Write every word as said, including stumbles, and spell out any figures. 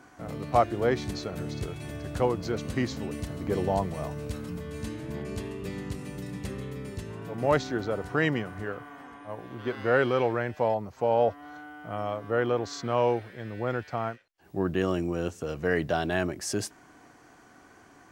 uh, the population centers to, to coexist peacefully and to get along well. So moisture is at a premium here. Uh, we get very little rainfall in the fall, uh, very little snow in the wintertime. We're dealing with a very dynamic system.